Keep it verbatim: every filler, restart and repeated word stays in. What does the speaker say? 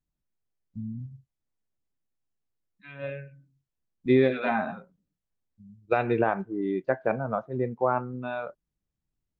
Ừ. Ờ, đi là gian đi làm thì chắc chắn là nó sẽ liên quan, ờ,